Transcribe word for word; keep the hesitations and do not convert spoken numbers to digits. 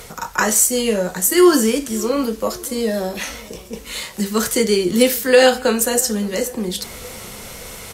assez, euh, assez osé, disons, de porter, euh, de porter les, les fleurs comme ça sur une veste, mais je trouve